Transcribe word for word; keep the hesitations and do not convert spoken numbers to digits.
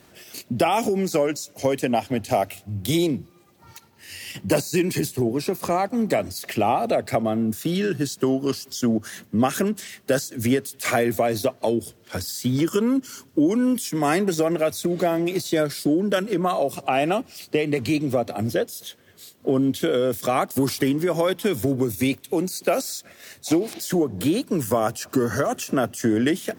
Darum soll es heute Nachmittag gehen. Das sind historische Fragen, ganz klar. Da kann man viel historisch zu machen. Das wird teilweise auch passieren. Und mein besonderer Zugang ist ja schon dann immer auch einer, der in der Gegenwart ansetzt und äh, fragt, wo stehen wir heute, wo bewegt uns das? So, zur Gegenwart gehört natürlich